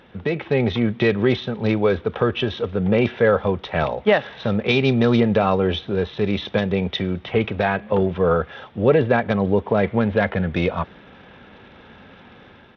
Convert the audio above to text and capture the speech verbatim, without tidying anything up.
Big things you did recently was the purchase of the Mayfair Hotel. Yes. Some eighty million dollars the city's spending to take that over. What is that going to look like? When's that going to be up?